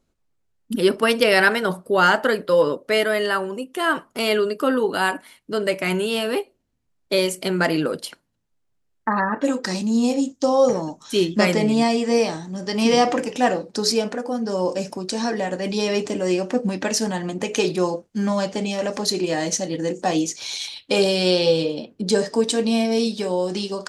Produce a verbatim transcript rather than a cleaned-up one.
Ellos pueden llegar a menos cuatro y todo, pero en la única, en el único lugar donde cae nieve es en Bariloche. Ah, pero cae nieve y todo. Sí, No cae nieve. tenía idea, no tenía idea Sí. porque claro, tú siempre cuando escuchas hablar de nieve, y te lo digo pues muy personalmente que yo no he tenido la posibilidad de salir del país, eh, yo escucho nieve y yo digo